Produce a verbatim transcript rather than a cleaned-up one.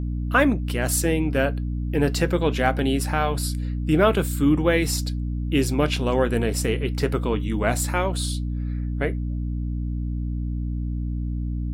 I'm guessing that in a typical Japanese house, the amount of food waste is much lower than, I say, a typical U S house, right?